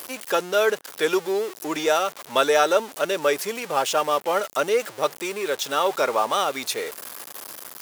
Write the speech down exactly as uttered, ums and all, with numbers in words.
કન્નડ, તેલુગુ, ઉડિયા, મલયાલમ અને મૈથિલી ભાષામાં પણ અનેક ભક્તિની રચનાઓ કરવામાં આવી છે.